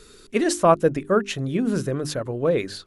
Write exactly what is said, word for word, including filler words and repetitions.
It is thought that the urchin uses them in several ways.